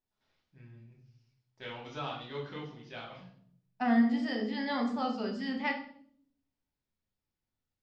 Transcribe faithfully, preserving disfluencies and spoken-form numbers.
嗯，对，我不知道，你给我科普一下吧。嗯，就是就是那种厕所，就是它